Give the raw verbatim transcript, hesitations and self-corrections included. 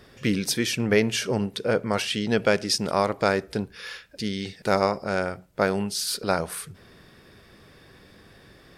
Spiel zwischen Mensch und äh, Maschine bei diesen Arbeiten, die da äh, bei uns laufen.